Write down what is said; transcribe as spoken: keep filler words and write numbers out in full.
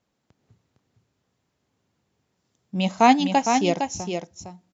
механика сердца